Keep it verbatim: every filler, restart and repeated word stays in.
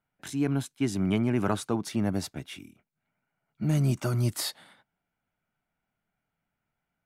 příjemnosti změnily v rostoucí nebezpečí. Není to nic.